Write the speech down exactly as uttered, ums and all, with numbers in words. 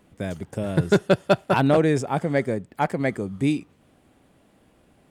that because I noticed I can make a I can make a beat